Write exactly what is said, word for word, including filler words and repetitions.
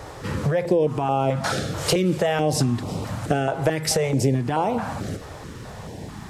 record by ten thousand uh, vaccines in a day.